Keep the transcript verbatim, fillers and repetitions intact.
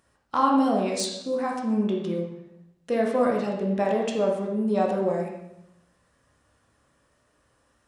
Ah, Melius, who hath wounded you? Therefore it had been better to have ridden the other way.